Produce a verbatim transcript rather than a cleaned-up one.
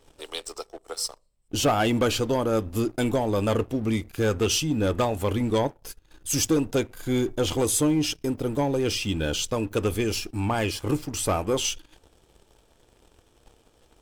emenda da cooperação. Já a embaixadora de Angola na República da China, Dalva Ringote, sustenta que as relações entre Angola e a China estão cada vez mais reforçadas